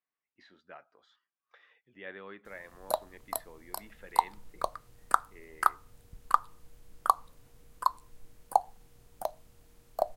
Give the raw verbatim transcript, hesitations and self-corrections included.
y sus datos. El día de hoy traemos un episodio diferente. Eh,